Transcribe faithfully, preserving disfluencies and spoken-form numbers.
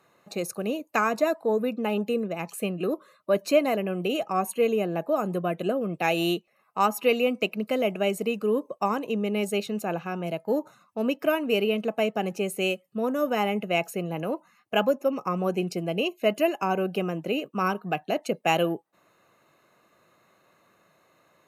చేసుకుని తాజా Covid nineteen వ్యాక్సిన్లు వచ్చే నెల నుండి ఆస్ట్రేలియన్లకు అందుబాటులో ఉంటాయి. Australian technical advisory group on immunisation సలహా మేరకు ఒమిక్రాన్ వేరియంట్లపై పనిచేసే మోనోవాలెంట్ వ్యాక్సిన్లను ప్రభుత్వం ఆమోదించిందని ఫెడరల్ ఆరోగ్య మంత్రి మార్క్ బట్లర్ చెప్పారు.